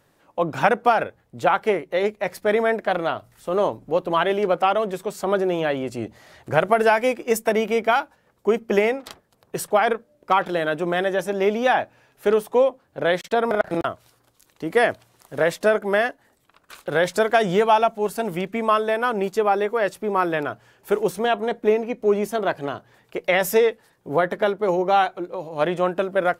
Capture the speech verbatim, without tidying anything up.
और घर पर जाके एक एक्सपेरिमेंट करना, सुनो वो तुम्हारे लिए बता रहा हूँ जिसको समझ नहीं आई ये चीज़, घर पर जाके इस तरीके का कोई प्लेन स्क्वायर काट लेना जो मैंने जैसे ले लिया है, फिर उसको रजिस्टर में रखना, ठीक है। रजिस्टर में रजिस्टर का ये वाला पोर्शन वीपी मान लेना और नीचे वाले को एचपी मान लेना, फिर उसमें अपने प्लेन की पोजीशन रखना कि ऐसे वर्टिकल पे होगा, हॉरिजॉन्टल पे रख